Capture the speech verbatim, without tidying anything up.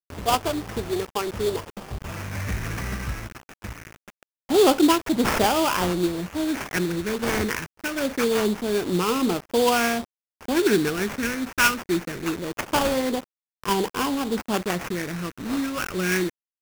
Welcome to Unicorn three nine. Hey, welcome back to the show. I am your host, Emily Reagan, a fellow freelancer, mom of four, former military spouse, recently retired, and I have this podcast here to help you learn